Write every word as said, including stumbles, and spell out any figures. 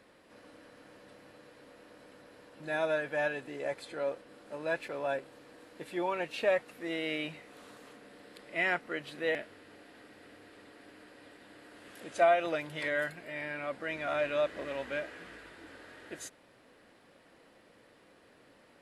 now that I've added the extra electrolyte, if you want to check the amperage there, it's idling here, and I'll bring the idle up a little bit. It's